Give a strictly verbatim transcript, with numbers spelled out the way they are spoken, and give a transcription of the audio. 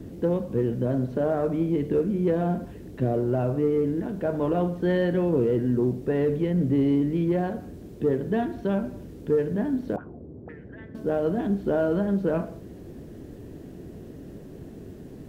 Doppeldanza Vittoria, Calavella, Camolauzero, el Lupe bien de día, per danza, per danza, danza, danza, danza.